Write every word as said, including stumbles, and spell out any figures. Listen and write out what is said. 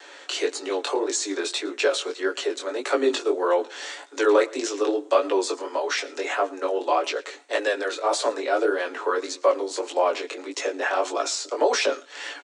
kids, and you'll totally see this too, Jess, with your kids. When they come into the world, they're like these little bundles of emotion. They have no logic. And then there's us on the other end who are these bundles of logic, and we tend to have less emotion,